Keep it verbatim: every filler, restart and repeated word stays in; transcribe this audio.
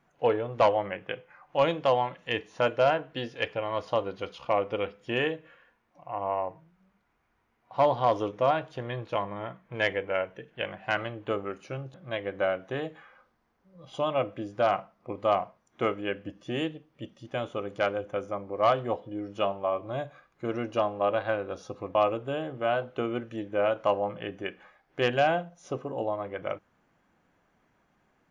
oyun davam edir. Oyun davam etsə də biz ekrana sadəcə çıxardırıq ki, hal-hazırda kimin canı nə qədərdir? Yəni, həmin dövr üçün nə qədərdir? Sonra bizdə burada dövriyə bitir. Bitdikdən sonra gəlir təzədən bura, yoxlayır canlarını. Görür canları hələ də sıfırlarıdır və dövr birdə davam edir. Belə sıfır olana qədər.